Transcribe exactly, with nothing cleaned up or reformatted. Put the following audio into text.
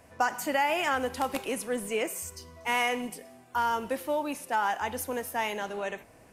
But today um, the topic is resist, and um, before we start, I just want to say another word of